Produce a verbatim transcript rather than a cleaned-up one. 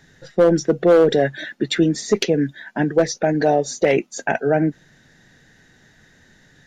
forms the border between Sikkim and West Bengal states at Rang.